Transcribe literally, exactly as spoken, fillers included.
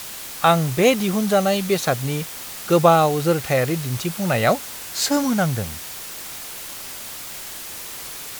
आं बे दिहुनजानाय बेसादनि गोबाव जोरथायारि दिन्थिफुंनायाव सोमोनांदों!